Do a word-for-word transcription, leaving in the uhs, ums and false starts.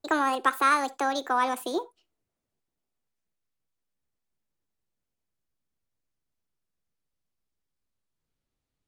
como del pasado histórico o algo así.